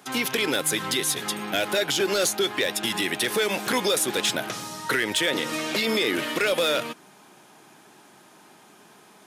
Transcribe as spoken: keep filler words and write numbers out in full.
и в тринадцать десять, а также на сто пять и девять эф эм круглосуточно. Крымчане имеют право